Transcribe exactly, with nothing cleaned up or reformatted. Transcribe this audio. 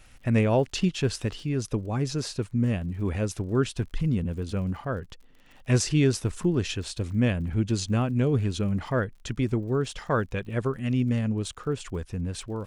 and they all teach us that he is the wisest of men who has the worst opinion of his own heart, as he is the foolishest of men who does not know his own heart to be the worst heart that ever any man was cursed with in this world.